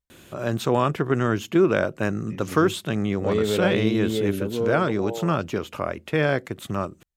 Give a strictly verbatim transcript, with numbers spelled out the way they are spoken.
And so entrepreneurs do that. And the first thing you want to say is if it's value, it's not just high tech, it's not